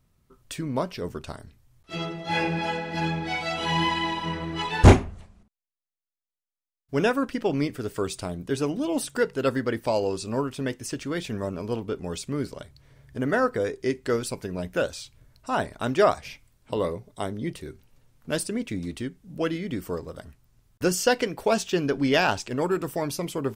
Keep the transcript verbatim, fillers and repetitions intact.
too much overtime. Whenever people meet for the first time, there's a little script that everybody follows in order to make the situation run a little bit more smoothly. In America, it goes something like this. Hi, I'm Josh. Hello, I'm YouTube. Nice to meet you, YouTube. What do you do for a living? The second question that we ask in order to form some sort of